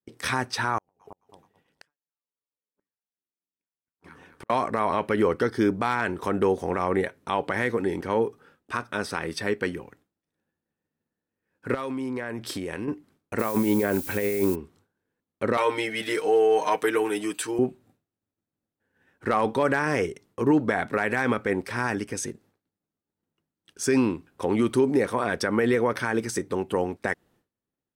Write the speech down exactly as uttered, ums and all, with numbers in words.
ค่าเช่าเพราะเราเอาประโยชน์ก็คือบ้านคอนโดของเราเนี่ยเอาไปให้คนอื่นเขาพักอาศัยใช้ประโยชน์เรามีงานเขียนเรามีงานเพลงเรามีวิดีโอเอาไปลงใน YouTube เราก็ได้รูปแบบรายได้มาเป็นค่าลิขสิทธิ์ซึ่งของ YouTube เนี่ยเขาอาจจะไม่เรียกว่าค่าลิขสิทธิ์ตรงๆแต่